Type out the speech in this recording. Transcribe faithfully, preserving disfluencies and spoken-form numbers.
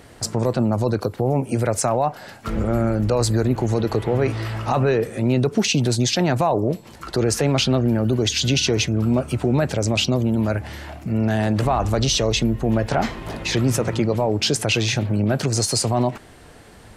z powrotem na wodę kotłową i wracała do zbiorników wody kotłowej, aby nie dopuścić do zniszczenia wału, który z tej maszynowni miał długość trzydzieści osiem i pół metra, z maszynowni numer dwa dwadzieścia osiem i pół metra, średnica takiego wału trzysta sześćdziesiąt milimetrów, zastosowano